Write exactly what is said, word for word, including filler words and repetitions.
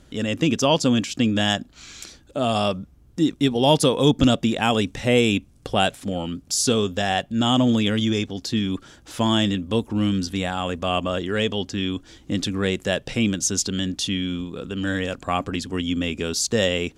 And I think it's also interesting that uh, it, it will also open up the Alipay platform so that not only are you able to find and book rooms via Alibaba, you're able to integrate that payment system into the Marriott properties where you may go stay.